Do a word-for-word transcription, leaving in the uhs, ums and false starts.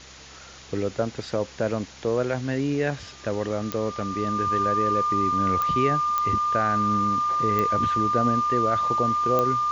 Por lo tanto, se adoptaron todas las medidas, abordando también desde el área de la epidemiología. Están eh, absolutamente bajo control